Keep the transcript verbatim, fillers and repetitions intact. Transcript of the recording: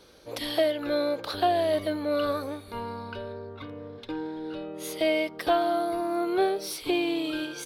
Tellement près de moi, c'est comme si